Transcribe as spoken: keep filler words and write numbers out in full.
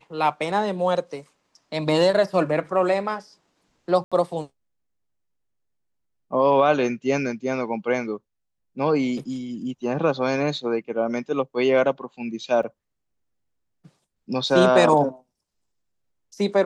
la pena de muerte, en vez de resolver problemas, los profundiza. Oh, vale, entiendo, entiendo, comprendo. No, y, y, y tienes razón en eso, de que realmente los puede llegar a profundizar. No, o sea, sí, pero, sí, pero